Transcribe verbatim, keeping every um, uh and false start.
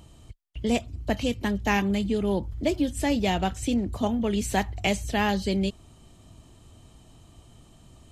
และประเทศต่างๆในยุโรปได้หยุดใช้ยาวัคซีนของบริษัท AstraZeneca